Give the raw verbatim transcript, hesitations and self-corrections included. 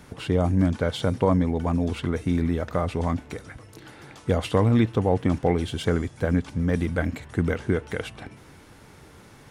myöntäessään toimiluvan uusille hiili- ja kaasuhankkeille. Ja Australian liittovaltion poliisi selvittää nyt Medibank-kyberhyökkäystä.